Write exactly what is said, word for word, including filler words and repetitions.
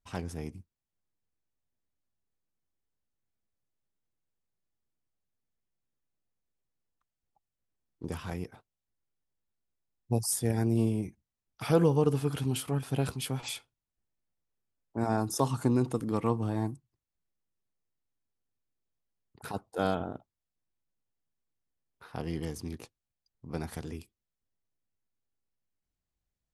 حاجة زي دي. دي حقيقة. بس يعني حلوة برضه فكرة مشروع الفراخ، مش وحشة. يعني أنصحك إن أنت تجربها يعني. حتى. حبيبي يا زميلي. ربنا يخليك.